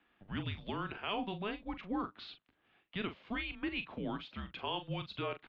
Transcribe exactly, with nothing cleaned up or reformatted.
Really learn how the language works. Get a free mini course through tom woods dot com.